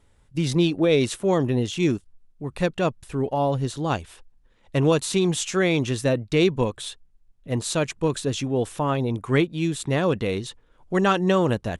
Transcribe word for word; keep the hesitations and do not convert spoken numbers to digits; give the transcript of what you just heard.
These neat ways formed in his youth were kept up through all his life. And what seems strange is that day books, and such books as you will find in great use nowadays, were not known at that